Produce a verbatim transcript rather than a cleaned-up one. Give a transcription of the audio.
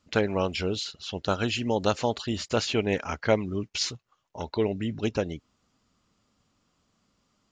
Mountain Rangers sont un régiment d'infanterie stationné à Kamloops en Colombie-Britannique.